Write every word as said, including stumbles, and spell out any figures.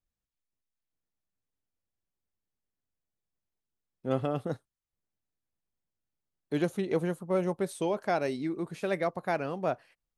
Aham. Eu já fui, eu já fui pra João Pessoa, cara, e o o que eu achei legal pra caramba